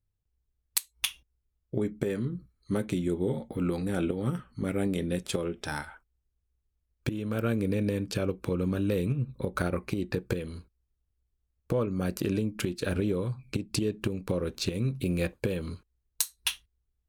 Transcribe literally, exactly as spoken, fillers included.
Wi pem ma kiyubo olunge alunga ma rangine col tar. Pii ma rangine nen calo polo maleng okato ki ite pem. Pol mac electric aryo gitye tung poto ceng inget pem.